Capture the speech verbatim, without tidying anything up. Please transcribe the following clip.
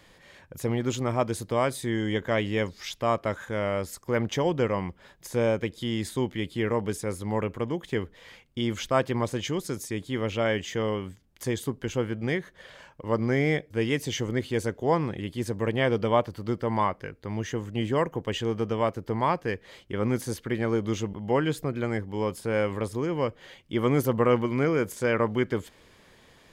Це мені дуже нагадує ситуацію, яка є в Штатах з клем-чоудером. Це такий суп, який робиться з морепродуктів. І в штаті Масачусетс, які вважають, що цей суп пішов від них, вони, здається, що в них є закон, який забороняє додавати туди томати. Тому що в Нью-Йорку почали додавати томати, і вони це сприйняли дуже болісно для них, було це вразливо. І вони заборонили це робити в